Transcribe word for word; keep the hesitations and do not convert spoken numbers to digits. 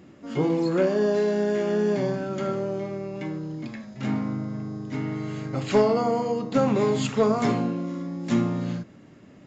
forever. I followed the Moskva